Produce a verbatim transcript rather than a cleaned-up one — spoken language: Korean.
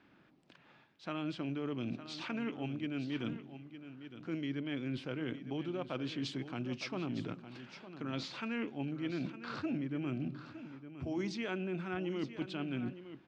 사랑하는 성도 여러분, 산을 옮기는 믿음, 그 믿음의 은사를 모두 다 받으실 수 있게 간절히 축원합니다. 그러나 산을 옮기는 큰 믿음은 보이지 않는 하나님을 붙잡는